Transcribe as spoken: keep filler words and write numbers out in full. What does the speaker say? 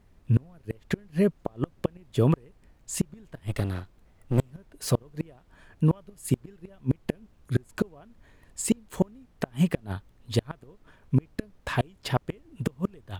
ᱱᱚᱣᱟ ᱨᱮᱥᱴᱩᱨᱮᱱᱴ ᱨᱮ ᱯᱟᱞᱚᱠ ᱯᱚᱱᱤᱨ ᱡᱚᱢ ᱨᱮ ᱥᱤᱵᱤᱞ ᱛᱟᱦᱮᱸ ᱠᱟᱱᱟ ᱱᱤᱦᱟᱹᱛ ᱥᱚᱨᱚᱜ ᱨᱮᱭᱟᱜ᱾ ᱱᱚᱣᱟ ᱫᱚ ᱥᱤᱵᱤᱞ ᱨᱮᱭᱟᱜ ᱢᱤᱫᱴᱟᱝ ᱨᱟᱹᱥᱠᱟᱹᱣᱟᱱ ᱥᱤᱢᱯᱷᱚᱱᱤ ᱛᱟᱦᱮᱸ ᱠᱟᱱᱟ ᱡᱟᱦᱟᱸ ᱫᱚ ᱢᱤᱫᱴᱟᱝ ᱛᱷᱟᱭᱤ ᱪᱷᱟᱯᱮ ᱫᱚᱦᱚ ᱞᱮᱫᱟ᱾